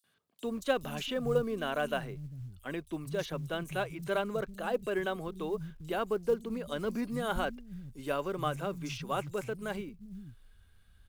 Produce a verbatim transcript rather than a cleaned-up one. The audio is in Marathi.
तुमच्या भाषेमुळं मी नाराज आहे आणि तुमच्या शब्दांचा इतरांवर काय परिणाम होतो त्याबद्दल तुम्ही अनभिज्ञ आहात यावर माझा विश्वास बसत नाही.